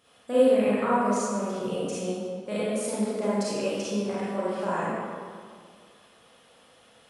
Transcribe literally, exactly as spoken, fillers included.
Later, in August nineteen eighteen, it extended them to eighteen at forty-five.